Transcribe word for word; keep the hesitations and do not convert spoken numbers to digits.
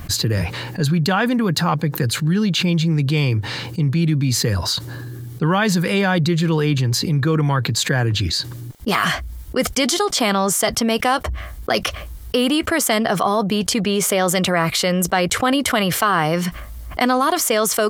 today as we dive into a topic that's really changing the game in B two B sales: the rise of A I digital agents in go-to-market strategies. Yeah, with digital channels set to make up like eighty percent of all B two B sales interactions by twenty twenty-five, and a lot of sales folks